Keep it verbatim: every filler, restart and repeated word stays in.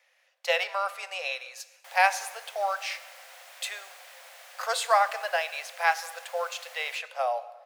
to Eddie Murphy in the eighties, passes the torch to Chris Rock in the nineties, passes the torch to Dave Chappelle,